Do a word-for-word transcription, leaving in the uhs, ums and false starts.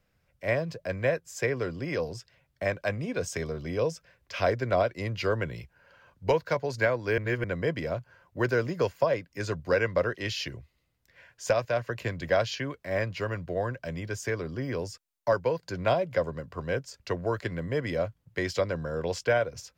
and Annette Saylor-Leals and Anita Saylor-Leals tied the knot in Germany. Both couples now live in Namibia, where their legal fight is a bread-and-butter issue. South African Digashu and German-born Anita Saylor-Leals are both denied government permits to work in Namibia based on their marital status.